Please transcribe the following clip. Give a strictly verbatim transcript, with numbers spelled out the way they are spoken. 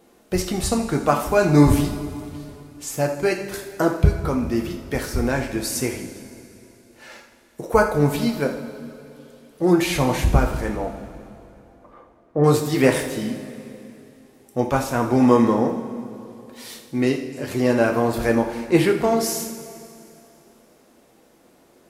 Parce qu'il me semble que parfois nos vies, ça peut être un peu comme des vies de personnages de série. Quoi qu'on vive, on ne change pas vraiment. On se divertit, on passe un bon moment, mais rien n'avance vraiment. Et je pense